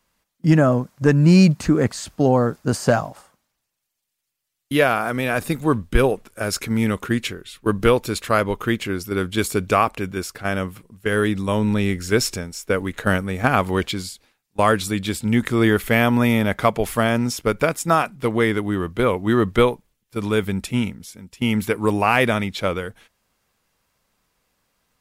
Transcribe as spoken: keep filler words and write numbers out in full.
you know, the need to explore the self. Yeah, I mean, I think we're built as communal creatures. We're built as tribal creatures that have just adopted this kind of very lonely existence that we currently have, which is largely just nuclear family and a couple friends. But that's not the way that we were built. We were built to live in teams, and teams that relied on each other.